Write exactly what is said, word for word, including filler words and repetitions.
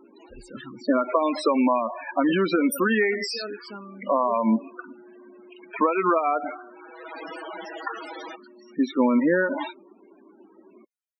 And I found some, uh, I'm using three eighths um, threaded rod. He's going here.